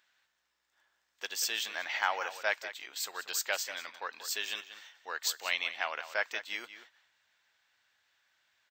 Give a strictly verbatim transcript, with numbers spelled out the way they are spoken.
the decision and how it affected you. So we're discussing an important decision. We're explaining how it affected you.